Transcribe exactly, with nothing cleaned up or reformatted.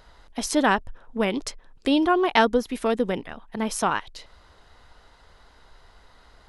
I stood up, went, leaned on my elbows before the window, and I saw it.